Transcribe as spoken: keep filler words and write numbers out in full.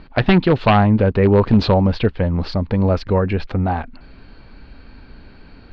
I think you'll find that they will console Mister Finn with something less gorgeous than that.